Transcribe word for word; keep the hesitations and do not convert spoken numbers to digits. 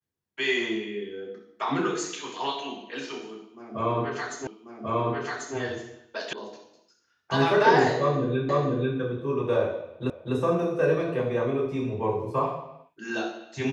ب ب باعمل له execute على طول، قالت له ما ما ما آه. ينفعش ما ما ما آه. ينفعك تسميها Else بقت غلطت. أنا طبعًا فاكر بقى الSun اللي أنت اللي أنت بتقوله ده، ال الSun ده تقريبًا كان بيعمله Temu برضه صح؟ لأ Temu